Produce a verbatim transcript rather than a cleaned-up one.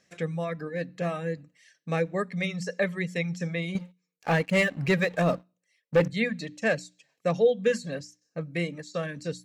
after Margaret died. My work means everything to me. I can't give it up. But you detest the whole business of being a scientist.